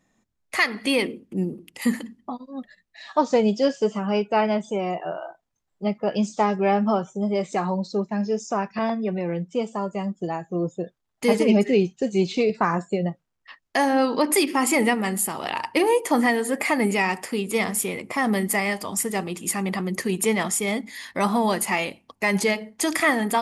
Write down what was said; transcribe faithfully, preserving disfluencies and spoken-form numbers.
探店，嗯，哦哦，所以你就时常会在那些呃那个 Instagram 或者是那些小红书上去刷看有没有人介绍这样子啦，是不是？还是你会自对对对。己自己去发现呢？呃，我自己发现这样蛮少的啦，因为通常都是看人家推荐了先，看他们在那种社交媒体上面他们推荐了先，然后我才感觉就看人照